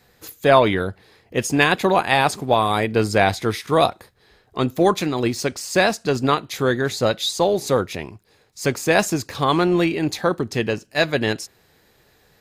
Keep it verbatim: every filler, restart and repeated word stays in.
failure, it's natural to ask why disaster struck. Unfortunately, success does not trigger such soul-searching. Success is commonly interpreted as evidence